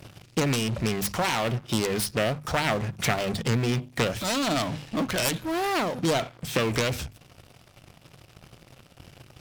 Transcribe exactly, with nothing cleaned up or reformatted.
Imi means cloud. He is the cloud giant, Imi Guth. Oh, okay. Wow. Yeah, so Guth.